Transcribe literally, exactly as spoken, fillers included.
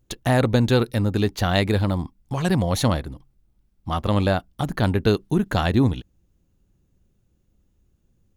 Last Airbender എന്നതിലെ ഛായാഗ്രഹണം വളരെ മോശമായിരുന്നു, മാത്രമല്ല അത് കണ്ടിട്ട് ഒരു കാര്യവുമില്ല.